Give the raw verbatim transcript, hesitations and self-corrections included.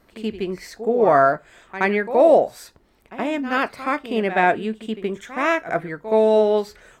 keeping score on your goals. I am not talking about you keeping track of your goals